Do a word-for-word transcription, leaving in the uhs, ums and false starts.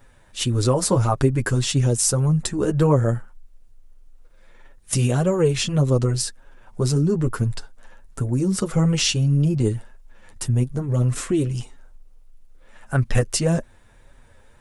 She was also happy because she had someone to adore her. The adoration of others was a lubricant the wheels of her machine needed to make them run freely. And Petya